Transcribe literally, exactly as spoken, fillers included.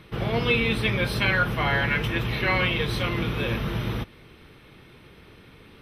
Only using the center fire, and I'm just showing you some of the